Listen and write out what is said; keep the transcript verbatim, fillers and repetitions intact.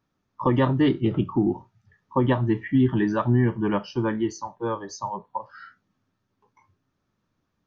Regardez Héricourt, regardez fuir les armures de leurs chevaliers sans peur et sans reproche.